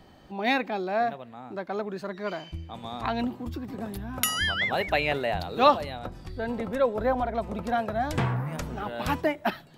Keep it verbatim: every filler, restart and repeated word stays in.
மயம் இருக்கான்ல இந்த கள்ளக்குடி சரக்கு கடை ஆமா அங்க நின்னு குடிச்சிட்டு இருக்காங்க அந்த மாதிரி பையன் இல்லையா நல்ல பையன் ரெண்டு பேரும் ஒரே மடக்கல குடிக்கறாங்கற நான் பார்த்தேன்